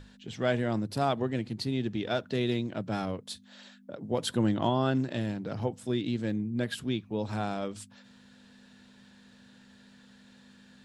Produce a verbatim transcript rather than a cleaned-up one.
just right here on the top. We're going to continue to be updating about uh, what's going on, and uh, hopefully even next week we'll have